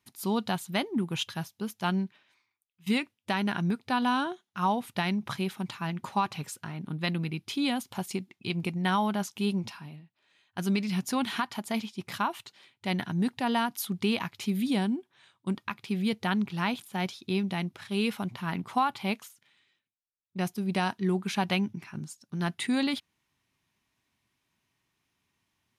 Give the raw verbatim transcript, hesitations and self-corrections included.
so, dass wenn du gestresst bist, dann wirkt deine Amygdala auf deinen präfrontalen Kortex ein. Und wenn du meditierst, passiert eben genau das Gegenteil. Also Meditation hat tatsächlich die Kraft, deine Amygdala zu deaktivieren und aktiviert dann gleichzeitig eben deinen präfrontalen Kortex, dass du wieder logischer denken kannst. Und natürlich